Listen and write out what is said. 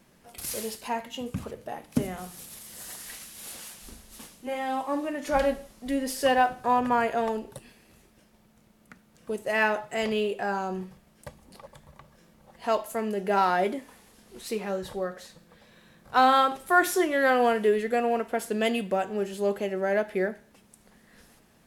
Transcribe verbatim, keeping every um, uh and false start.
It is packaging, put it back down. Now I'm going to try to do the setup on my own without any um, help from the guide. Let's see how this works. Um, first thing you're going to want to do is you're going to want to press the menu button, which is located right up here.